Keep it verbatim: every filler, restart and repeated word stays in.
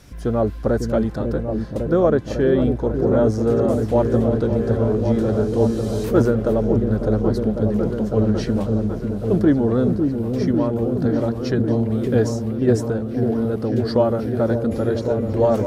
preț-calitate, deoarece incorporează foarte multe din tehnologiile de tot prezente la molinetele mai scumpe din portofoliul Shimano. În primul rând, Shimano Ultegra C două mii S este o molinetă ușoară care cântărește doar